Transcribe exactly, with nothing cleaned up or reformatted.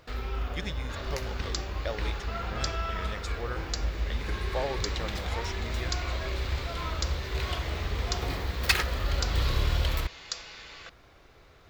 You can use promo code L eight twenty-one in your next order, and you can follow the journey on social media.